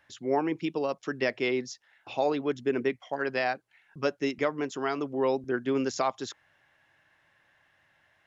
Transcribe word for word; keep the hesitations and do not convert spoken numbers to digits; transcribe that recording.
It's warming people up for decades. Hollywood's been a big part of that. But the governments around the world, they're doing the softest